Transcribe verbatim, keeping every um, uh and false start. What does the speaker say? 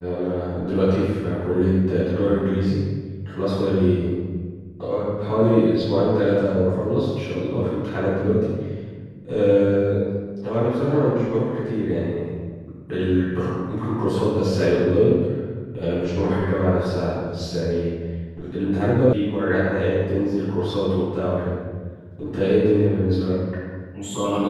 آه، دلوقتي في كلية تجارة إنجليزي. خلاص فاضل لي آه، حوالي أسبوعين تلاتة وأخلص إن شاء الله. في امتحانات دلوقتي. أه هو أنا بصراحة مش بروح كتير يعني. ال- باخد ممكن كورسات بس يعني أونلاين. أه مش بروح الجامعة نفسها بس يعني. الامتحانات بقى في مراجعات نهائية بتنزل كورسات وبتاع وكده. أنت إيه الدنيا بالنسبة لك؟